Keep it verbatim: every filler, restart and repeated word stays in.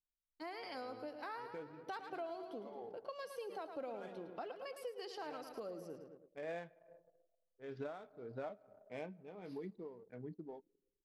É, é uma coisa. Muita Ah, tá gente. pronto. Mas como assim tá pronto? Olha como é que vocês deixaram as coisas. É, exato, exato. É, não, é muito, é muito bom.